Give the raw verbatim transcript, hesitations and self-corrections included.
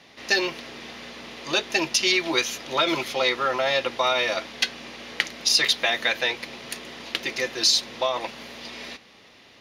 Lipton, Lipton tea with lemon flavor, and I had to buy a six pack, I think, to get this bottle.